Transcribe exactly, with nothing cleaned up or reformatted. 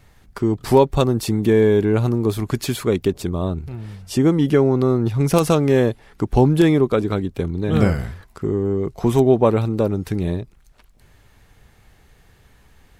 그 부합하는 징계를 하는 것으로 그칠 수가 있겠지만 음. 지금 이 경우는 형사상의 그 범죄 행위로까지 가기 때문에 네. 그 고소고발을 한다는 등의